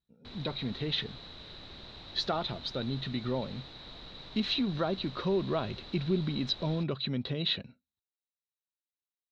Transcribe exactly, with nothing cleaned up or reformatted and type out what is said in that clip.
documentation, startups that need to be growing, if you write your code right, it will be its own documentation.